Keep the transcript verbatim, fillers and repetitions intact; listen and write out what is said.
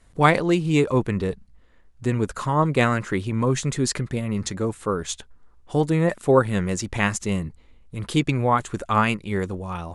Quietly he opened it. Then with calm gallantry he motioned to his companion to go first, holding it for him as he passed in, and keeping watch with eye and ear the while.